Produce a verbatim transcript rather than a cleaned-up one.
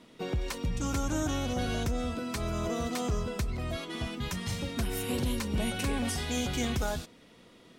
My feeling make it. Speaking but